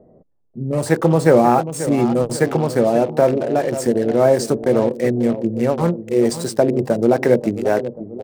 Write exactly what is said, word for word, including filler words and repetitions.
No sé cómo se va, sí, no sé cómo se va a adaptar la- la- el cerebro a esto, pero en mi opinión, esto está limitando la creatividad.